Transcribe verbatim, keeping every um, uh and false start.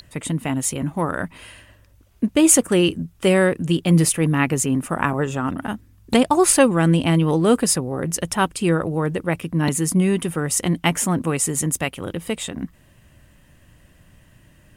fiction, fantasy, and horror. Basically, they're the industry magazine for our genre. They also run the annual Locus Awards, a top-tier award that recognizes new, diverse, and excellent voices in speculative fiction.